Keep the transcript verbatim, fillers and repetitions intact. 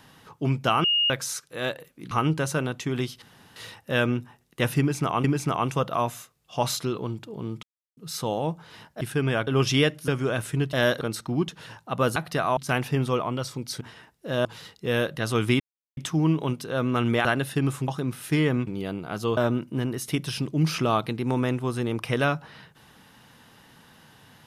um dann äh, kann, dass er natürlich ähm, der Film ist eine, ist eine Antwort auf Hostel und, und Saw. Die Filme ja logiert, er findet äh, ganz gut, aber sagt ja auch, sein Film soll anders funktionieren. Äh, äh, der soll wehtun und äh, man merkt, seine Filme auch im Film. Also ähm, einen ästhetischen Umschlag in dem Moment, wo sie in dem Keller